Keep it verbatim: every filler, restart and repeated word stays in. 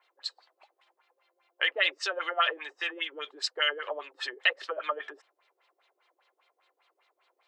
Okay, so we're out in the city. We'll just go on to expert mode.